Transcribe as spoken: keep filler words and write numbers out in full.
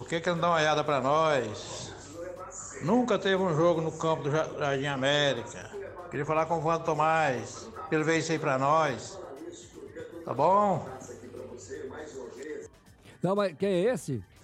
Por que que não dá uma olhada para nós? Nunca teve um jogo no campo do Jardim América. Queria falar com o Wando Tomás, pra ele ver isso aí para nós. Tá bom? Não, mas quem é esse?